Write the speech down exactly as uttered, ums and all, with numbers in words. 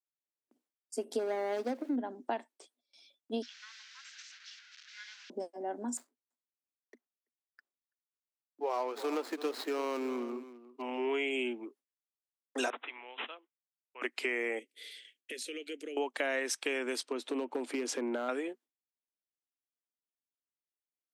se queda ella con gran parte. Y dije, no, no voy a hablar más. Wow, es una situación muy lastimosa, porque eso lo que provoca es que después tú no confíes en nadie.